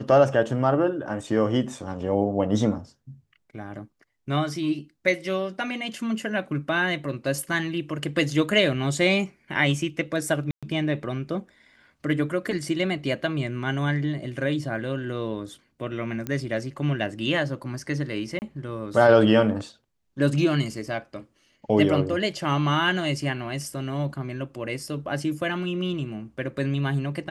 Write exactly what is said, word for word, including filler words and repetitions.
todas las que ha hecho en Marvel han sido hits, han sido buenísimas. Claro. No, sí, pues yo también he hecho mucho la culpa de pronto a Stan Lee, porque pues yo creo, no sé, ahí sí te puede estar mintiendo de pronto, pero yo creo que él sí le metía también mano al, él revisaba lo- los, por lo menos decir así como las guías, o cómo es que se le dice, los, Para los guiones, los guiones, exacto. De obvio, pronto obvio. le echaba mano, decía, no, esto no, cámbienlo por esto, así fuera muy mínimo, pero pues me imagino que